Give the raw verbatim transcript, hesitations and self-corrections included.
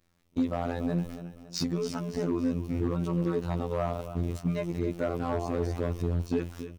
이 말에는 지금 상태로는 이런 정도의 단어가 이미 생략이 되어 있다고 나올 수가 있을 것 같아요. 즉